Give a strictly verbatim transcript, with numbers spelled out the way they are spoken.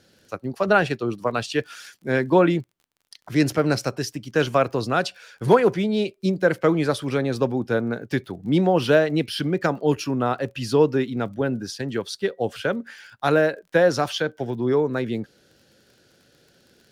w ostatnim kwadransie to już dwanaście goli. Więc pewne statystyki też warto znać. W mojej opinii Inter w pełni zasłużenie zdobył ten tytuł. Mimo że nie przymykam oczu na epizody i na błędy sędziowskie, owszem, ale te zawsze powodują największe